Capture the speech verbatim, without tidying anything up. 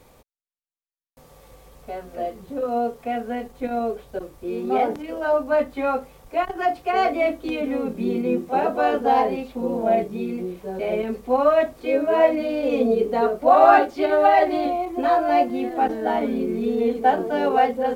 Казачок, казачок, чтоб ты ездила в бочок. Казачка девки любили, по базаричку водили, всем почивали, не допочивали, на ноги поставили, танцевать заставили.